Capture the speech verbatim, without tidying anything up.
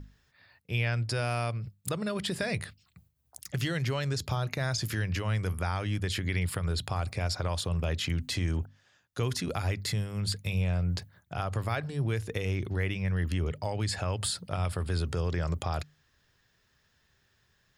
And um, let me know what you think. If you're enjoying this podcast, if you're enjoying the value that you're getting from this podcast, I'd also invite you to go to iTunes and uh, provide me with a rating and review. It always helps uh, for visibility on the podcast.